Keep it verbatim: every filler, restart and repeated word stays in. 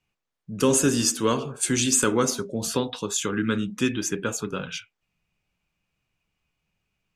Dans ses histoires, Fujisawa se concentre sur l'humanité de ses personnages.